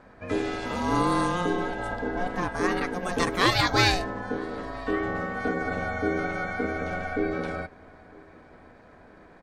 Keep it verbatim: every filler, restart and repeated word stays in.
Oh, puta madre, como el de Arcadia, güey.